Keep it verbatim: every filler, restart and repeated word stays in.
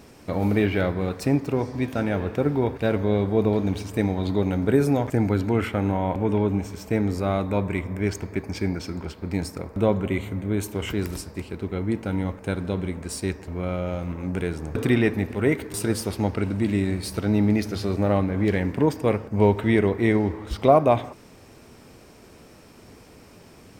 omrežja v centru Vitanja, v trgu, ter v vodovodnem sistemu v Zgornjem Breznu. S tem bo izboljšano vodovodni sistem za dobrih dvesto petinsedemdeset gospodinjstev. Dobrih dvesto šestdeset jih je tukaj v Vitanju, ter dobrih deset v Breznu. Triletni projekt, sredstva smo pridobili strani Ministrstva za naravne vire in prostor v okviru E U sklada.